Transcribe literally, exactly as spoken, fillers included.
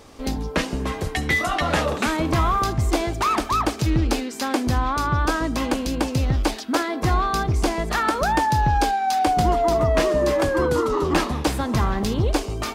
My dog says to you, somebody. My dog says, ah, woo! Sandani,